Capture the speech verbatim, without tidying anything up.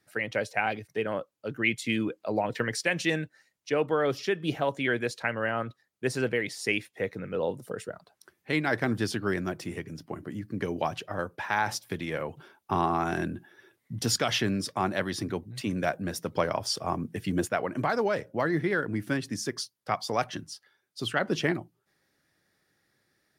franchise tag if they don't agree to a long-term extension. Joe Burrow should be healthier this time around. This is a very safe pick in the middle of the first round. Hey, and I kind of disagree on that T. Higgins point, but you can go watch our past video on discussions on every single team that missed the playoffs. Um, if you missed that one. And by the way, while you're here and we finish these six top selections, subscribe to the channel.